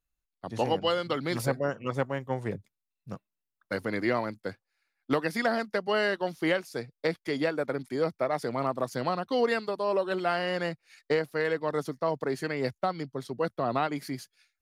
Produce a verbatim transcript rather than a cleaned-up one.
Tampoco sí, pueden dormirse. No se, puede, no se pueden confiar. No. Definitivamente. Lo que sí la gente puede confiarse es que ya el de treinta y dos estará semana tras semana cubriendo todo lo que es la N F L con resultados, predicciones y standing, por supuesto, análisis